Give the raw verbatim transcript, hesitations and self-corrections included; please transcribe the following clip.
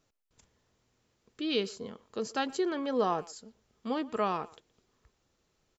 песня константина меладзе мой брат